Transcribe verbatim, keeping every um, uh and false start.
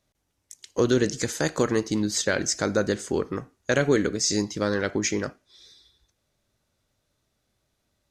Odore di caffè e cornetti industriali scaldati al forno, era quello che si sentiva nella cucina.